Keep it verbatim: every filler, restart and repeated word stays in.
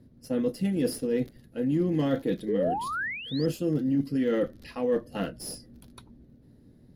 Simultaneously, a new market emerged: commercial nuclear power plants.